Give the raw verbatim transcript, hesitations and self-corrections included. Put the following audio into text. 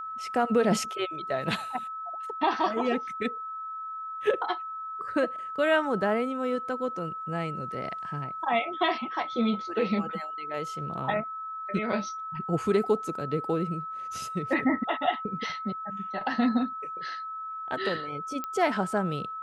歯間ブラシ兼みたいな。最悪。これ、これはもう誰にも言ったことないので、はい。はい、はい、はい、秘密オフというか。レコでお願いします。はい、わかりました。オフレコっつうかレコーディングしてる。めちゃめちゃ。あとね、ちっちゃいハサミ